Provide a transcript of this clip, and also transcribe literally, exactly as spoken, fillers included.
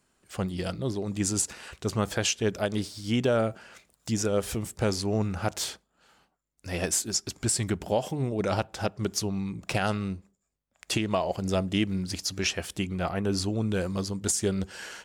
von ihr. Ne? So, und dieses, dass man feststellt, eigentlich jeder dieser fünf Personen hat, naja, ist, ist, ist ein bisschen gebrochen oder hat, hat mit so einem Kernthema auch in seinem Leben sich zu beschäftigen. Der eine Sohn, der immer so ein bisschen